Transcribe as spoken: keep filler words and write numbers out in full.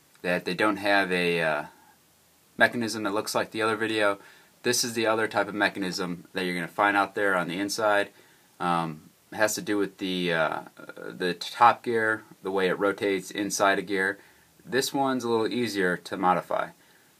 that they don't have a uh, mechanism that looks like the other video. This is the other type of mechanism that you're going to find out there on the inside. Um, it has to do with the uh, the top gear, the way it rotates inside a gear. This one's a little easier to modify.